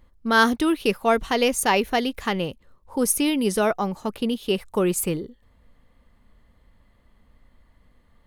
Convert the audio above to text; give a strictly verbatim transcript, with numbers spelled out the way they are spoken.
মাহটোৰ শেষৰ ফালে ছাঈফ আলী খানে সূচীৰ নিজৰ অংশখিনি শেষ কৰিছিল।